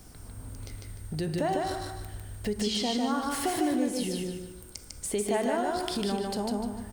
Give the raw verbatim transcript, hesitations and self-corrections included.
De peur, Petit Chat Noir ferme les yeux. C'est alors qu'il entend